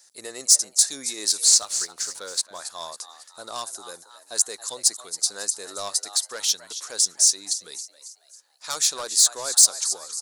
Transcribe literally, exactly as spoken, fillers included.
In an instant two years of suffering traversed my heart, and after them, as their consequence and as their last expression, the present seized me. How shall I describe such woe?